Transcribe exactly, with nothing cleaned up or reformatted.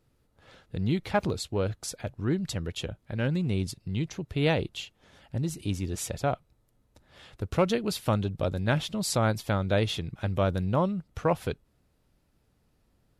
The new catalyst works at room temperature and only needs neutral pH and is easy to set up. The project was funded by the National Science Foundation and by the non-profit